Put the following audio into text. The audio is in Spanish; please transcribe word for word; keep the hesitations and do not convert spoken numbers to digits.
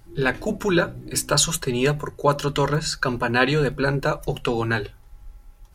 La cúpula está sostenida por cuatro torres campanario de planta octogonal.